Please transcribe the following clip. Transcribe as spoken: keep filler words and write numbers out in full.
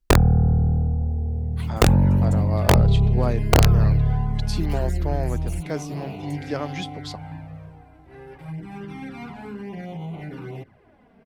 Ah ouais, alors, heu, tu dois épargner un petit montant, on va dire quasiment dix mille dirhams juste pour ça.